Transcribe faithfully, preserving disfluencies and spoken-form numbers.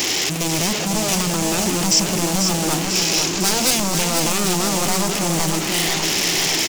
அப்படிங்கிற குருவன மன்னன் அரசு புரிந்து வந்தான். வாகை முறையோட அவன் உறவு பூண்டவன்.